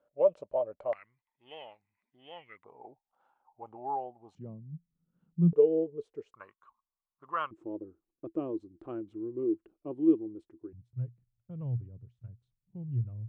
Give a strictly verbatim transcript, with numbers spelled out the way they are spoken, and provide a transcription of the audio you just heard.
Once upon a time, long, long ago, when the world was young, lived old Mister Snake, the grandfather, a thousand times removed, of little Mister Greensnake, and all the other snakes, whom you know.